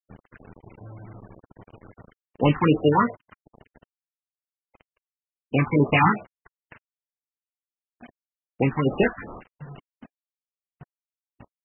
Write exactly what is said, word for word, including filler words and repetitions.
one twenty-four. one twenty-five. one twenty-six.